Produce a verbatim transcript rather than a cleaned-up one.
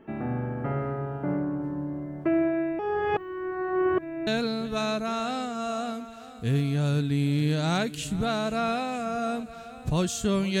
دلبرم ای علی اکبرم پاشو